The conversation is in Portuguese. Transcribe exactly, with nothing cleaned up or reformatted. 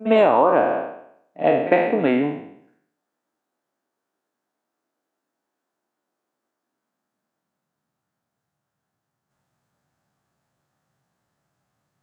Meia hora é perto mesmo.